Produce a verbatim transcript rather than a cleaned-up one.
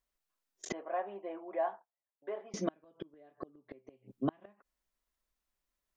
Zebrabide hura berriz margotu beharko lukete, marrak